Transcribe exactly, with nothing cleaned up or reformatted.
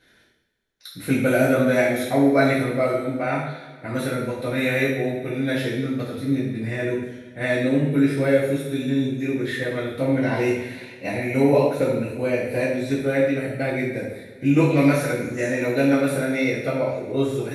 في البني ادم ده يعني اصحابه بقى اللي كانوا بقى يقوم بقى، يعني مثلا البطانيه يبقوا كلنا شايلين البطاطين ندينها له. آه، نقوم كل شويه في وسط الليل نديله برشامه نطمن عليه. يعني اللي هو اكتر من اخوات، فاهم؟ الذكريات دي بحبها جدا. اللقمه مثلا، يعني لو جالنا مثلا ايه طبق رز